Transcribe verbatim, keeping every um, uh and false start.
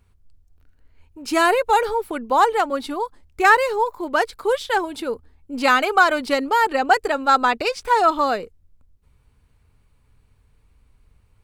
જ્યારે પણ હું ફૂટબોલ રમું છું, ત્યારે હું ખૂબ જ ખુશ રહું છું, જાણે મારો જન્મ આ રમત રમવા માટે જ થયો હોય.